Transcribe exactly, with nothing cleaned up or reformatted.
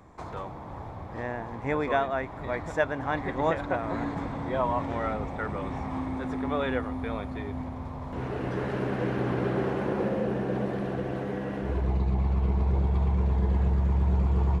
So. Yeah, and here we got we, like like seven hundred horsepower. Yeah. Yeah, a lot more out of those turbos. It's a completely different feeling too.